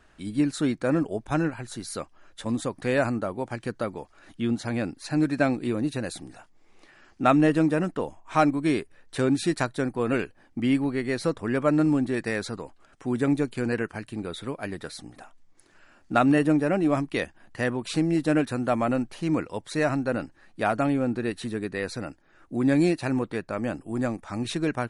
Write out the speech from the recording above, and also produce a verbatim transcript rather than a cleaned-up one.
이길 수 있다는 오판을 할 수 있어 존속돼야 한다고 밝혔다고 윤창현 새누리당 의원이 전했습니다. 남내정자는 또 한국이 전시작전권을 미국에게서 돌려받는 문제에 대해서도 부정적 견해를 밝힌 것으로 알려졌습니다. 남내정자는 이와 함께 대북 심리전을 전담하는 팀을 없애야 한다는 야당 의원들의 지적에 대해서는 운영이 잘못됐다면 운영 방식을 바,